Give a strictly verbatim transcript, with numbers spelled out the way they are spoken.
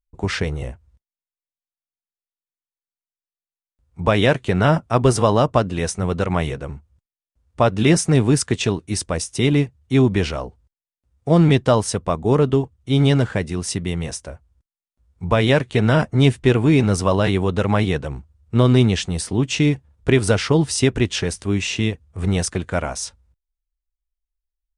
покушения. Бояркина обозвала Подлесного дармоедом. Подлесный выскочил из постели и убежал. Он метался по городу и не находил себе места. Бояркина не впервые назвала его дармоедом, но нынешний случай превзошел все предшествующие в несколько раз.